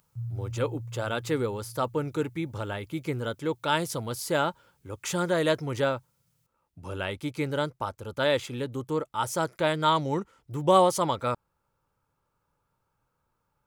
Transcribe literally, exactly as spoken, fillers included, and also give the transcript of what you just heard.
म्हज्या उपचाराचें वेवस्थापन करपी भलायकी केंद्रांतल्यो कांय समस्या लक्षांत आयल्यात म्हज्या. भलायकी केंद्रांत पात्रताय आशिल्ले दोतोर आसात काय ना म्हूण दुबाव आसा म्हाका.